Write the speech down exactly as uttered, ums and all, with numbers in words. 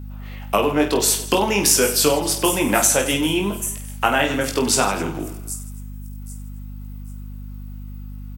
A robíme to s plným srdcom, s plným nasadením a nájdeme v tom záľubu.